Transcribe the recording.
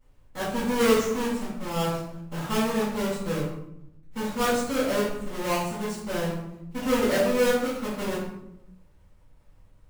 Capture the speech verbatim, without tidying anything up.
After the experience of God, the hunger and thirst him. His heart still ached for the loss of his friend. He joined everywhere for comfort